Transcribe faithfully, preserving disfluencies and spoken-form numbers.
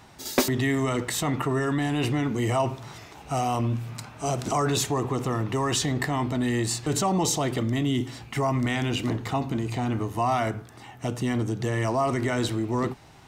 We do uh, some career management. We help um, uh, artists work with our endorsing companies. It's almost like a mini drum management company kind of a vibe at the end of the day. A lot of the guys we work